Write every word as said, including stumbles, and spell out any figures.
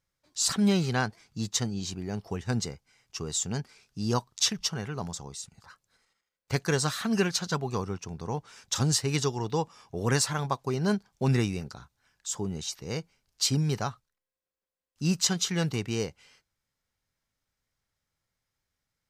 삼 년이 지난 이천이십일 년 구월 현재 조회수는 이억 칠천회를 넘어서고 있습니다. 댓글에서 한글을 찾아보기 어려울 정도로 전 세계적으로도 오래 사랑받고 있는 오늘의 유행가 소녀시대의 지입니다. 이천칠 년 데뷔해